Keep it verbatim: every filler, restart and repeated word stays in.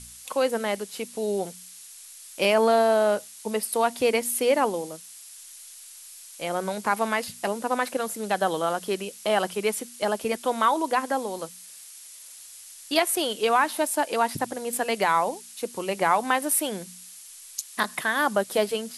coisa, né? Do tipo, ela começou a querer ser a Lola. Ela não tava mais, ela não tava mais querendo se vingar da Lola. Ela queria, ela queria se, ela queria tomar o lugar da Lola. E assim, eu acho essa, eu acho essa premissa legal, tipo, legal, mas assim, acaba que a gente